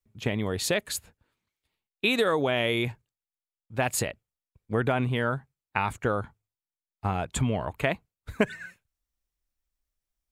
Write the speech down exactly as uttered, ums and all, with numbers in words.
January sixth. Either way, that's it. We're done here after uh, tomorrow, okay?